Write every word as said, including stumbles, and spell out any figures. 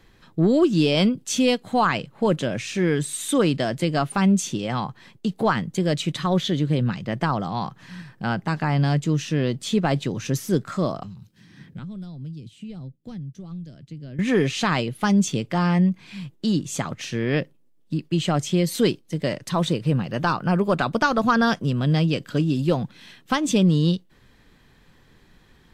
无盐切块或者是碎的这个番茄哦，一罐，这个去超市就可以买得到了哦。呃，大概呢就是七百九十四克。然后呢，我们也需要罐装的这个日晒番茄干一小匙，一必须要切碎，这个超市也可以买得到。那如果找不到的话呢，你们呢也可以用番茄泥。